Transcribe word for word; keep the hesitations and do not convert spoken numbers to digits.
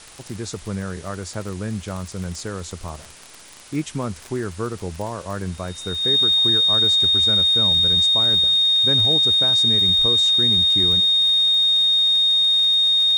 Multidisciplinary artists Heather Lynn Johnson and Sarah Zapata. Each month Queer Vertical Bar Art invites their favorite queer artists to present a film that inspired them, then holds a fascinating post-screening Q and